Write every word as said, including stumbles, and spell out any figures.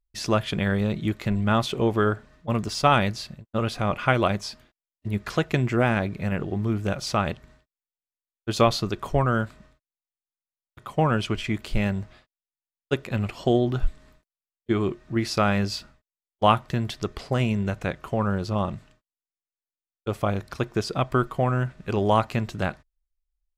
selection area, you can mouse over one of the sides and notice how it highlights, and you click and drag and it will move that side. There's also the corner the corners which you can click and hold to resize locked into the plane that that corner is on. So if I click this upper corner, it'll lock into that